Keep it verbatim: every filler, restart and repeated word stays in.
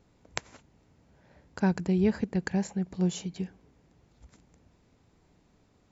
как доехать до красной площади